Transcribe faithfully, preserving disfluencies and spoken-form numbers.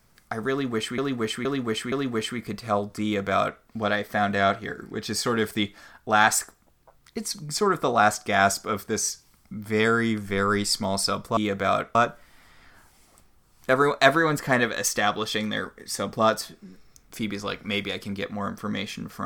I really wish we really wish we really wish we really wish we could tell Dee about what I found out here, which is sort of the last it's sort of the last gasp of this very, very small subplot about but everyone everyone's kind of establishing their subplots. Phoebe's like, maybe I can get more information from